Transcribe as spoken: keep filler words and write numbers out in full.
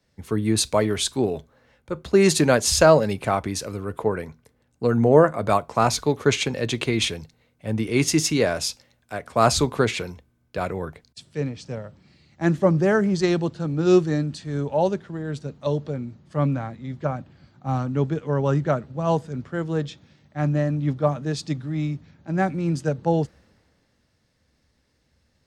for use by your school, but please do not sell any copies of the recording. Learn more about classical Christian education and the A C C S at classical christian dot org. It's finished there. And from there, he's able to move into all the careers that open from that. You've got uh, no bit, or well, you've got wealth and privilege, and then you've got this degree, and that means that both